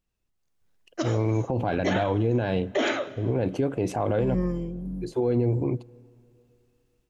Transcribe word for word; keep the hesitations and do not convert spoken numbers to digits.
Nhưng không phải lần đầu như thế này, những lần trước thì sau đấy nó Ừm, xuôi nhưng cũng